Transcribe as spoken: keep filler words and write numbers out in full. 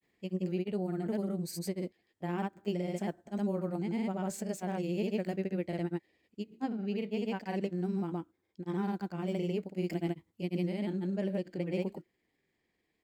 எங்க வீட்டு ஓனோட ஒரு முசு ராத்திரியில சத்தம் போடுறோன்னு வாசகசாலையே கிளப்பி விட்டவன். இப்ப வீட்டையே காலையில இன்னும் மாமா நான் காலையிலேயே போய்க்கிறேன் என்று நண்பர்களுக்கு விடை